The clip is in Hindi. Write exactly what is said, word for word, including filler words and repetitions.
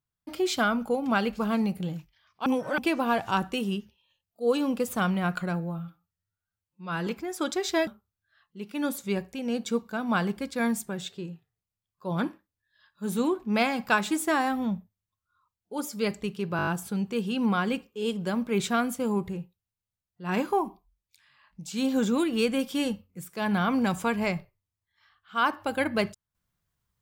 कि शाम को मालिक बाहर निकले और उनके बाहर आते ही कोई उनके सामने आ खड़ा हुआ। मालिक ने सोचा शायद, लेकिन उस व्यक्ति ने झुककर मालिक के चरण स्पर्श किए। कौन? हुजूर, मैं काशी से आया हूँ। उस व्यक्ति की बात सुनते ही मालिक एकदम परेशान से हो उठे। लाए हो? जी हुजूर, ये देखिए, इसका नाम नफ़र है। हाथ पकड़ बच्चे